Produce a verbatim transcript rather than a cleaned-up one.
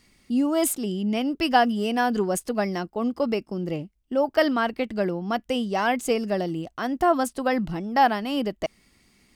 ಯು.ಎಸ್.ಲಿ ನೆನ್ಪಿಗಾಗ್ ಏನಾದ್ರೂ ವಸ್ತುಗಳ್ನ ಕೊಂಡ್ಕೋಬೇಕೂಂದ್ರೆ ಲೋಕಲ್ ಮಾರ್ಕೆಟ್‌ಗಳು ಮತ್ತೆ ಯಾರ್ಡ್ ಸೇಲ್‌ಗಳಲ್ಲಿ ಅಂಥ ವಸ್ತುಗಳ್ ಭಂಡಾರನೇ ಇರತ್ತೆ.